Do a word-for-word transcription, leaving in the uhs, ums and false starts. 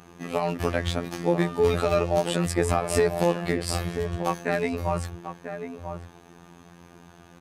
ground protection, वो भी cool colour options के साथ, सेफ फॉर किड्स,